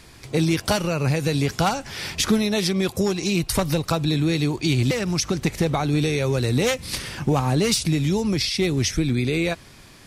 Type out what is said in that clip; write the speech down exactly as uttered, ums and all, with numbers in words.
اللي قرر هذا اللقاء. شكون ينجم يقول إيه تفضل قبل الوالي وإيه لا؟ مشكلتك تابع الولاية ولا لا؟ وعلاش لليوم الشاوش في الولاية